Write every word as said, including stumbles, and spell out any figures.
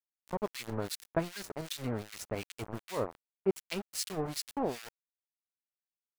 probably the most famous engineering estate in the world. It's eight stories tall.